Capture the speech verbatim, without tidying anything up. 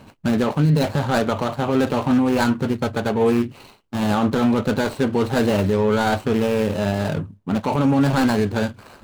মানে যখনই দেখা হয় বা কথা বলে তখন ওই আন্তরিকতাটা বা ওই অন্তরঙ্গতাটা আসলে বোঝা যায় যে ওরা আসলে মানে কখনো মনে হয় না যে